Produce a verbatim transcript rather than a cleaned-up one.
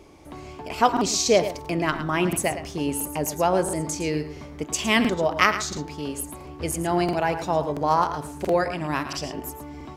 It helped me shift in that mindset piece as well as into the tangible action piece is knowing what I call the law of four interactions.